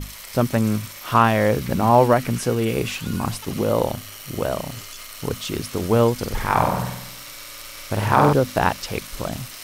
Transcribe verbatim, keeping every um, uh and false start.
Something higher than all reconciliation must will, will, which is the will to power. But how doth that take place?